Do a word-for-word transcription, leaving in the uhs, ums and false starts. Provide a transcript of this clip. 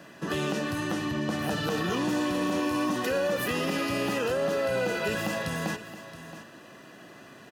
En de loeken vielen dicht.